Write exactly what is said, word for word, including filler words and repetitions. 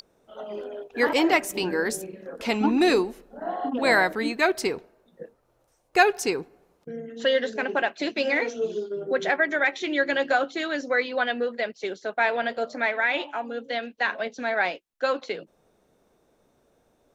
Your index fingers can move wherever you go to. Go to. So you're just going to put up two fingers. Whichever direction you're going to go to is where you want to move them to. So if I want to go to my right, I'll move them that way to my right. Go to.